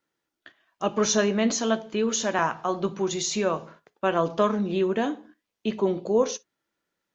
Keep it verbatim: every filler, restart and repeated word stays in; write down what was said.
El procediment selectiu serà el d'oposició per al torn lliure i concurs